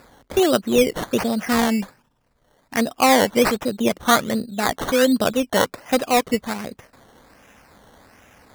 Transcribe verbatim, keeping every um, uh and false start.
full of youths began harm, and all visited the apartment that Sir Embodied Book had occupied.